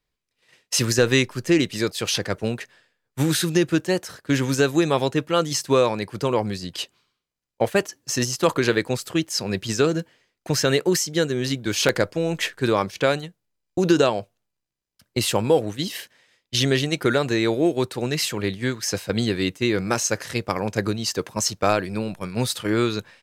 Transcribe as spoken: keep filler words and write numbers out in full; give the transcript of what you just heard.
Si vous avez écouté l'épisode sur Chaka Ponk, vous vous souvenez peut-être que je vous avouais m'inventer plein d'histoires en écoutant leur musique. En fait, ces histoires que j'avais construites en épisode concernaient aussi bien des musiques de Chaka Ponk que de Rammstein ou de Daran. Et sur Mort ou Vif, j'imaginais que l'un des héros retournait sur les lieux où sa famille avait été massacrée par l'antagoniste principal, une ombre monstrueuse